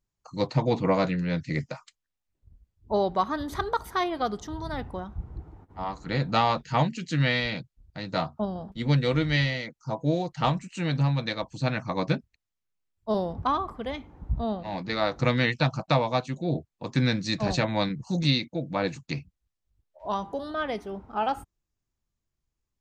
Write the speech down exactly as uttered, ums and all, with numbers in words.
그거 타고 돌아다니면 되겠다. 어, 막 한 삼 박 사 일 가도 충분할 거야. 아, 그래? 나 다음 주쯤에, 아니다. 어, 이번 여름에 가고 다음 주쯤에도 한번 내가 부산을 가거든? 어, 아, 그래? 어, 어, 내가 그러면 일단 갔다 와가지고 어땠는지 다시 어, 한번 후기 꼭 말해줄게. 아, 꼭 말해줘. 알았어.